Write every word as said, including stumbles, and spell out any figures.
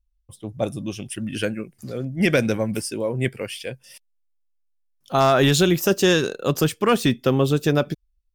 po prostu w bardzo dużym przybliżeniu. No, nie będę wam wysyłał, nie proście. A jeżeli chcecie o coś prosić, to możecie napisać